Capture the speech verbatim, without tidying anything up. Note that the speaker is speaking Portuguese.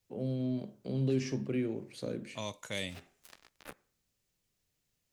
um, um dois superior, percebes? Ok.